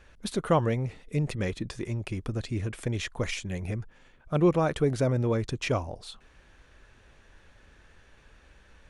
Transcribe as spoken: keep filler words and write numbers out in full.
Mister Cromering intimated to the innkeeper that he had finished questioning him, and would like to examine the waiter Charles.